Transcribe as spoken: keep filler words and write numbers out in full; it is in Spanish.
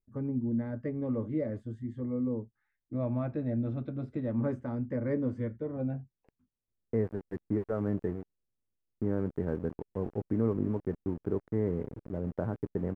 con ninguna tecnología. Eso sí, solo lo, lo vamos a tener nosotros los que ya hemos estado en terreno, ¿cierto, Ronald? Efectivamente, efectivamente, Albert, o- opino lo mismo que tú. Creo que la ventaja que tenemos